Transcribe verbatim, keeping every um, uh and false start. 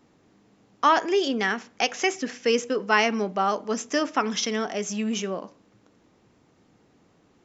oddly enough access to Facebook via mobile was still functional as usual